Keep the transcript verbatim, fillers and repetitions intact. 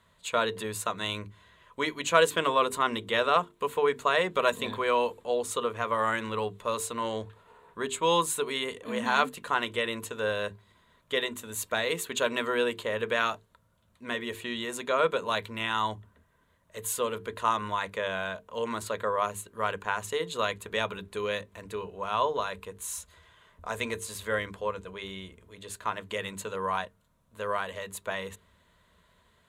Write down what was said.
try to do something. We we try to spend a lot of time together before we play, but I think yeah. we all, all sort of have our own little personal rituals that we, we mm-hmm. have to kind of get into the get into the space, which I've never really cared about maybe a few years ago, but like now it's sort of become like a almost like a rite of passage, like to be able to do it and do it well. Like it's, I think it's just very important that we, we just kind of get into the right the right headspace.